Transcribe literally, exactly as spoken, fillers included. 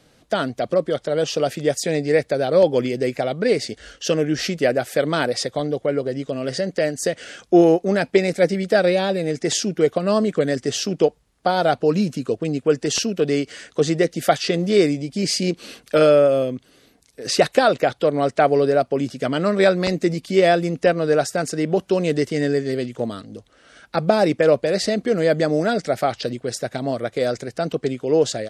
Tanta, proprio attraverso la filiazione diretta da Rogoli e dai calabresi, sono riusciti ad affermare, secondo quello che dicono le sentenze, una penetratività reale nel tessuto economico e nel tessuto parapolitico, quindi quel tessuto dei cosiddetti faccendieri, di chi si... Eh, si accalca attorno al tavolo della politica, ma non realmente di chi è all'interno della stanza dei bottoni e detiene le leve di comando. A Bari però, per esempio, noi abbiamo un'altra faccia di questa camorra che è altrettanto pericolosa